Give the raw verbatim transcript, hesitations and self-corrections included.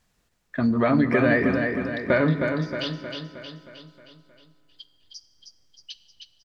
كان بيبقى عامل كده عادي، فاهم فاهم فاهم فاهم فاهم فاهم فاهم.